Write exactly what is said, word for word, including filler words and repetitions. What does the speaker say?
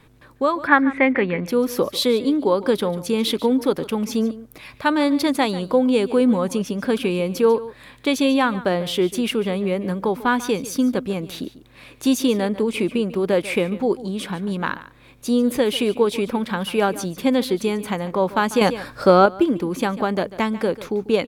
Wellcome 三个研究所是英国各种监视工作的中心，他们正在以工业规模进行科学研究。这些样本使技术人员能够发现新的变体。机器能读取病毒的全部遗传密码。基因测序过去通常需要几天的时间才能够发现和病毒相关的单个突变。